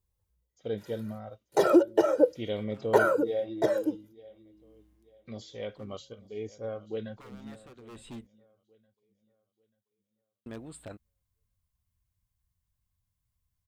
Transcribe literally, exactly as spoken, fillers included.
frente al mar, tirarme todo el día ahí, no sé, a tomar cerveza, buena Con una comida. cervecita me gustan.